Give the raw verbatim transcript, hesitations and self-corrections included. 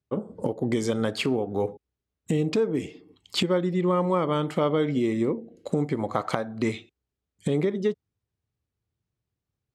okugeza Nakiwogo. Entebbe kibalirirwamu abantu abali eyo kumpi mu kakadde. Engeri gye